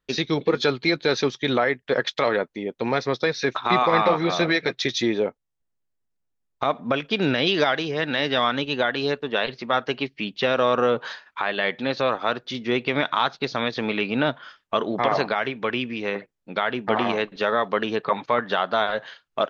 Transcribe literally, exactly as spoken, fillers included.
इसी के ऊपर चलती है तो जैसे उसकी लाइट एक्स्ट्रा हो जाती है, तो मैं समझता हूँ सेफ्टी हाँ पॉइंट हाँ ऑफ व्यू से भी हाँ एक अच्छी चीज है। हाँ, बल्कि नई गाड़ी है, नए जमाने की गाड़ी है, तो जाहिर सी बात है कि फीचर और हाईलाइटनेस और हर चीज जो है कि हमें आज के समय से मिलेगी ना। और ऊपर से हाँ गाड़ी बड़ी भी है, गाड़ी बड़ी हाँ है, जगह बड़ी है, कंफर्ट ज्यादा है। और